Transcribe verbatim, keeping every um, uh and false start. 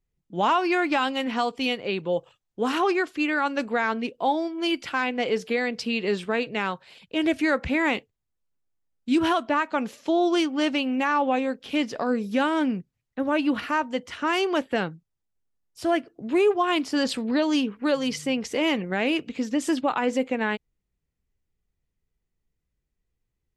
while you're young and healthy and able, while your feet are on the ground. The only time that is guaranteed is right now. And if you're a parent, you held back on fully living now while your kids are young and while you have the time with them. So like rewind so this really, really sinks in, right? Because this is what Isaac and I